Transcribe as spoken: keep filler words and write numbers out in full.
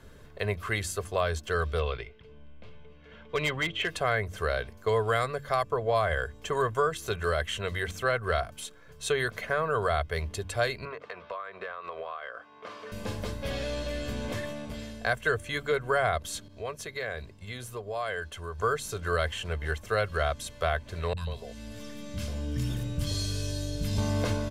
and increase the fly's durability. When you reach your tying thread, go around the copper wire to reverse the direction of your thread wraps, so you're counter wrapping to tighten and bind down the wire. After a few good wraps, once again, use the wire to reverse the direction of your thread wraps back to normal.